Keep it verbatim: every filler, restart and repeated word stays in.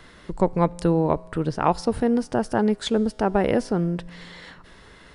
Gucken, ob du, ob du das auch so findest, dass da nichts Schlimmes dabei ist und